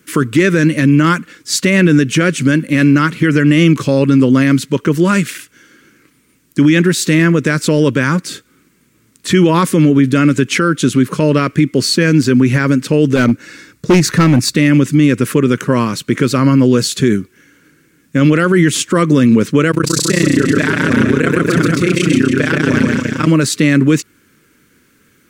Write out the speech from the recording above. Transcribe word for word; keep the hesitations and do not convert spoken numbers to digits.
forgiven and not stand in the judgment and not hear their name called in the Lamb's book of life. Do we understand what that's all about? Too often what we've done at the church is we've called out people's sins and we haven't told them, please come and stand with me at the foot of the cross because I'm on the list too. And whatever you're struggling with, whatever sin you're battling, whatever temptation you're battling, I want to stand with you.